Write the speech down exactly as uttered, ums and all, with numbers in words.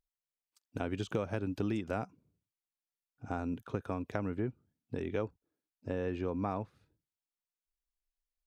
Now if you just go ahead and delete that and click on camera view, there you go. There's your mouth